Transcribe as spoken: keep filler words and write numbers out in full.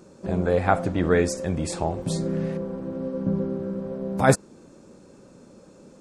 And they have to be raised in these homes.